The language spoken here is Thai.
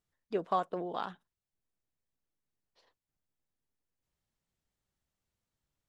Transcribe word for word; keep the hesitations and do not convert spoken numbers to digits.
อยู่พอตัว